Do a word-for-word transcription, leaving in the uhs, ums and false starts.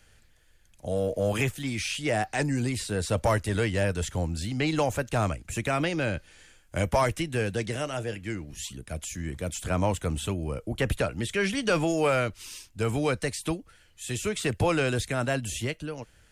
on, on réfléchit à annuler ce, ce party-là hier, de ce qu'on me dit, mais ils l'ont fait quand même. Puis c'est quand même un, un party de, de grande envergure aussi, là, quand tu quand tu te ramasses comme ça au, au Capitole. Mais ce que je lis de vos, euh, de vos textos, c'est sûr que c'est pas le, le scandale du siècle, là.